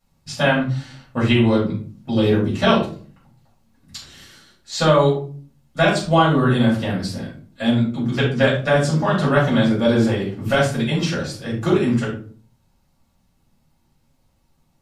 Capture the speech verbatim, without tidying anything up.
him, or he would later be killed. So that's why we were in Afghanistan. And th that, that's important to recognize that that is a vested interest, a good interest.